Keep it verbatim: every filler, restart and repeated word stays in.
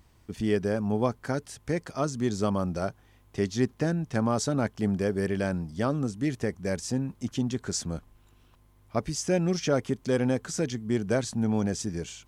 Sufiye'de muvakkat pek az bir zamanda, tecritten temasa naklimde verilen yalnız bir tek dersin ikinci kısmı. Hapiste nur şakirtlerine kısacık bir ders numunesidir.